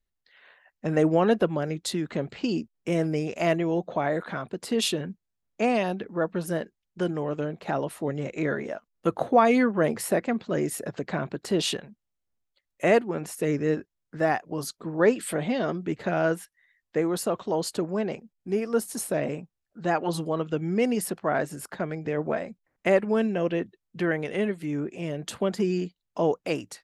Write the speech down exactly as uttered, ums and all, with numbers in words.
And they wanted the money to compete in the annual choir competition and represent the Northern California area. The choir ranked second place at the competition. Edwin stated that was great for him because they were so close to winning. Needless to say, that was one of the many surprises coming their way. Edwin noted during an interview in two thousand eight